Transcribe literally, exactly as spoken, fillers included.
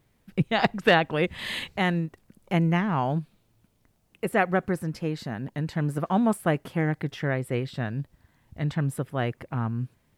Yeah, exactly. And and now it's that representation in terms of almost like caricaturization in terms of like um,